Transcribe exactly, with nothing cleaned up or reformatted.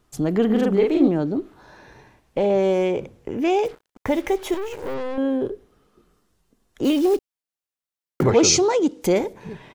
Aslında gırgırı bile bilmiyordum. Ee, ve karikatür e, ilgimi başladı. Hoşuma gitti.